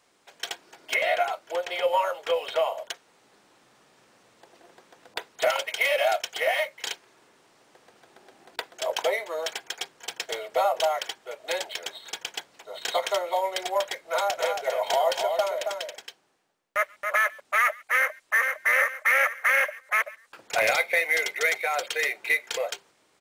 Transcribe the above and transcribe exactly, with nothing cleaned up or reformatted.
Get up when the alarm goes off. Time to get up, Jack. A beaver is about like the ninjas. The suckers only work at night and they're hard to find. Hey, I came here to drink iced tea and kick butt.